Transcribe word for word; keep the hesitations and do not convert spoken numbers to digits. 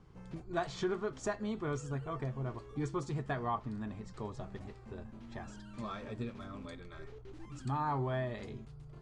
That should have upset me, but I was just like, okay, whatever. You're supposed to hit that rock and then it hits, goes up and hit the chest. Well, I, I did it my own way, didn't I? It's my way.